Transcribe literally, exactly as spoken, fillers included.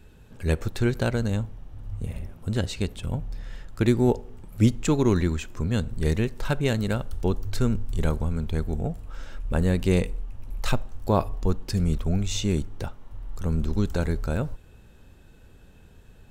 레프트를 따르네요. 예, 뭔지 아시겠죠? 그리고 위쪽으로 올리고 싶으면 얘를 탑이 아니라 bottom이라고 하면 되고, 만약에 탑과 bottom이 동시에 있다. 그럼 누굴 따를까요?